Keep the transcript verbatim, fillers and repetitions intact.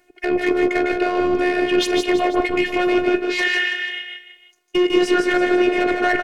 I'm feeling kinda dull, man. Just thinking about what can be funny, but it is really kinda hard.